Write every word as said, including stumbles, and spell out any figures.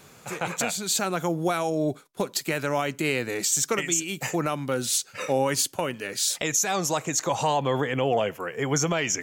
It doesn't sound like a well put together idea. This it's got to be equal numbers, or it's pointless. It sounds like it's got Harmer written all over it. It was amazing.